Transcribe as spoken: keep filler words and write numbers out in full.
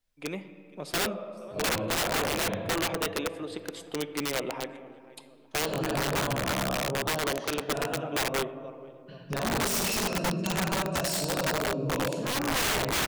جنيه مثلا، كل واحد هيكلف له سكه ستمية جنيه ولا حاجه. الموضوع هيبقى مكلف جدا في العربيه.